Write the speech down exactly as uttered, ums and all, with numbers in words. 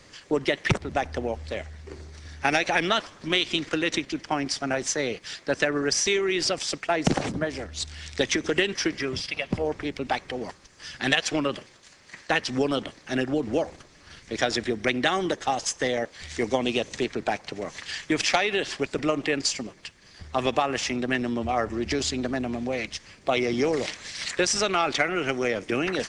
would get people back to work there. And I, I'm not making political points when I say that there are a series of supply-side measures that you could introduce to get more people back to work. And that's one of them. That's one of them. And it would work. Because if you bring down the costs there, you're going to get people back to work. You've tried it with the blunt instrument of abolishing the minimum or reducing the minimum wage by a euro. This is an alternative way of doing it.